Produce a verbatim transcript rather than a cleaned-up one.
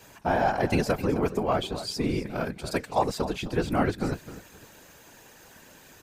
I, I think it's definitely worth the watch just to see uh, just like all the stuff that she did as an artist, because